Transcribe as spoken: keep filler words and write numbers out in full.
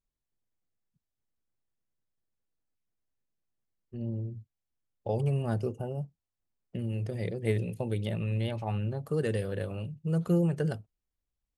Ừ. Ủa nhưng mà tôi thấy, ừ, tôi hiểu thì công việc nhà, văn phòng nó cứ đều đều đều, nó cứ mang tính là